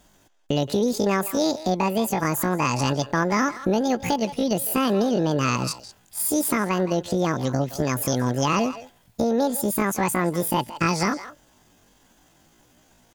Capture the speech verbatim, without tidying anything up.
Le Q I financier est basé sur un sondage indépendant mené auprès de plus de cinq mille ménages, six cent vingt-deux clients du groupe financier mondial et mille six cent soixante-dix-sept agents